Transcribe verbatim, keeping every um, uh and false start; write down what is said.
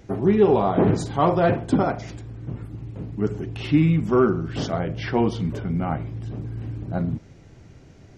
realize how that touched with the key verse I had chosen tonight. And